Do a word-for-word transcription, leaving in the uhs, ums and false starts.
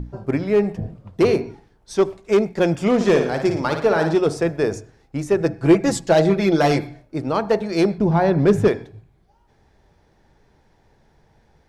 brilliant day. So in conclusion, I think Michelangelo said this. He said the greatest tragedy in life is not that you aim too high and miss it.